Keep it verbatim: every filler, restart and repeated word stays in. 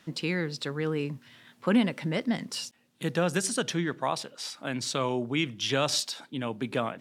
volunteers to really put in a commitment. It does. This is a two-year process. And so we've just, you know, begun.